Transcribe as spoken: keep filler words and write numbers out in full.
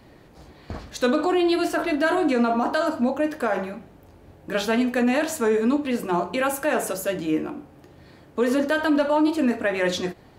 Чтобы корни не высохли в дороге, он обмотал их мокрой тканью. Гражданин ка эн эр свою вину признал и раскаялся в содеянном. По результатам дополнительных проверочных